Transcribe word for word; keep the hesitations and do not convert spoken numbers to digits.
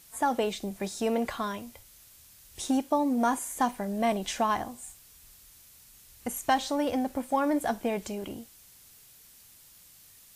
salvation for humankind, people must suffer many trials, especially in the performance of their duty.